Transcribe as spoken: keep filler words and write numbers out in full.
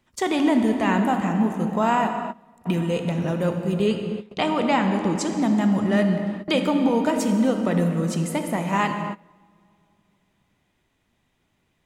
Cho đến lần thứ tám vào tháng một vừa qua, điều lệ Đảng Lao động quy định Đại hội Đảng được tổ chức năm năm một lần để công bố các chiến lược và đường lối chính sách dài hạn.